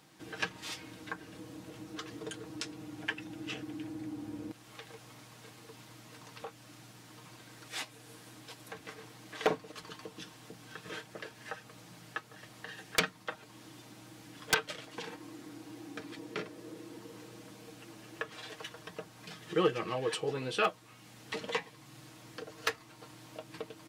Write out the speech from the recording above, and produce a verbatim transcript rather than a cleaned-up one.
Really don't know what's holding this up.